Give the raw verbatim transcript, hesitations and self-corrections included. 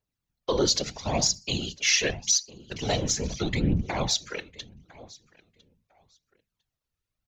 A list of Class A ships with lengths including bowsprit.